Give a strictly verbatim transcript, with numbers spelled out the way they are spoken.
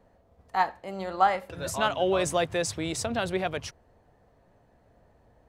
at in your life. It's not always like this. We sometimes we have a. Tr